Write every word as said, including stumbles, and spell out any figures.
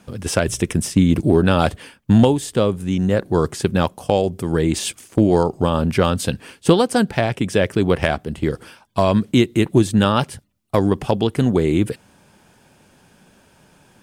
decides to concede or not, most of the networks have now called the race for Ron Johnson. So let's unpack exactly what happened here. Um, it, it was not a Republican wave.